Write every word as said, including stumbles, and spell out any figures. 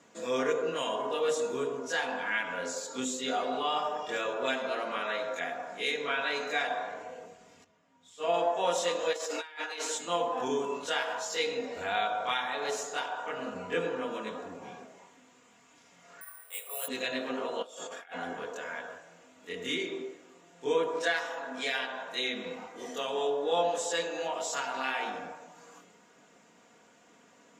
ngurukno utawa wis goncang ares Gusti Allah dawuhan karo malaikat, "Eh malaikat, sapa sing wis nangisno bocah sing bapake wis tak pendem nang ngene bumi?" Iku ngendikanipun Allah Subhanahu wa taala. Jadi bocah yatim utawa wong sing mok salai